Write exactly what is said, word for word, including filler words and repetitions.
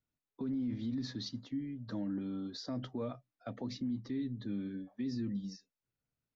Ognéville se situe dans le Saintois, à proximité de Vézelise.